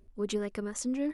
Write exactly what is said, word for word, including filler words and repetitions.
Would you like a messenger?